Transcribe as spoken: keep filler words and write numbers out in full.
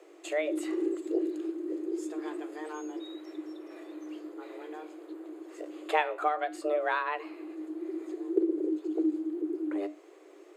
Straight. Still got the vent on the, on the window. Kevin Corbett's new ride.